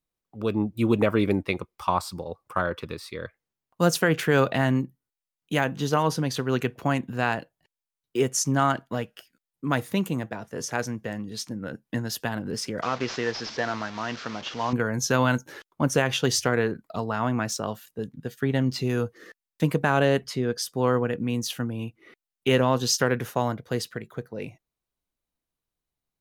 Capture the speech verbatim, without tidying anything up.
wouldn't you would never even think possible prior to this year. Well, that's very true. And yeah, Giselle also makes a really good point that it's not like my thinking about this hasn't been just in the in the span of this year. Obviously, this has been on my mind for much longer. And so when, once I actually started allowing myself the, the freedom to think about it, to explore what it means for me, it all just started to fall into place pretty quickly.